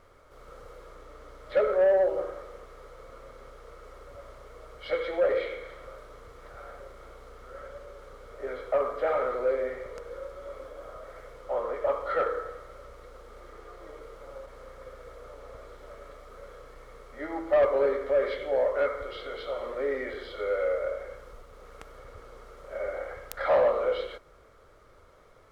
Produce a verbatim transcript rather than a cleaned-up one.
Typical situation is undoubtedly on the up curve. You probably place more emphasis on these uh, uh, colonists